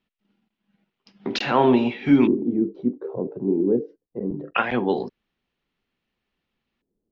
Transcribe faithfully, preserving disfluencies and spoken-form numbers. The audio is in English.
Tell me whom you keep company with, and I will